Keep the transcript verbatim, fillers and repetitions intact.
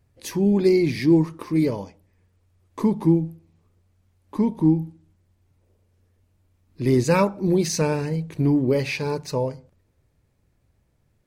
tous les jours criaient « Coucou, coucou ». Les autres mouissais que nous wechaient.